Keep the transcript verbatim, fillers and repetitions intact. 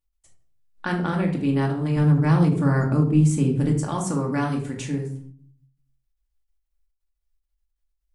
I'm honored to be not only on a rally for our O B C, but it's also a rally for truth.